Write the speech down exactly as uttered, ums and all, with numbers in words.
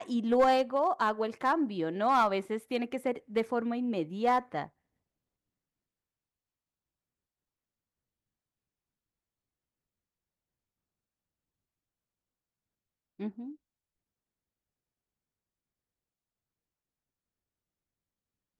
y luego hago el cambio, ¿no? A veces tiene que ser de forma inmediata. Ujú.